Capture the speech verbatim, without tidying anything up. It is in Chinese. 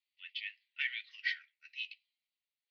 官军艾瑞克是龙的弟弟。